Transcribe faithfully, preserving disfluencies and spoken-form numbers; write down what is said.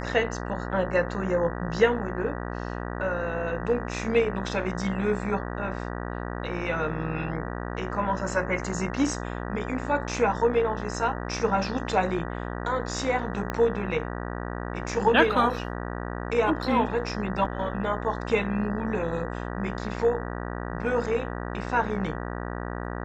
prête pour un gâteau yaourt bien moelleux. Euh, donc tu mets, donc je t'avais dit levure, œuf et, euh, et comment ça s'appelle, tes épices. Mais une fois que tu as remélangé ça, tu rajoutes, allez, un tiers de pot de lait. Et tu remélanges. Et après, okay. en vrai, tu mets dans n'importe quel moule, euh, mais qu'il faut beurrer et fariner.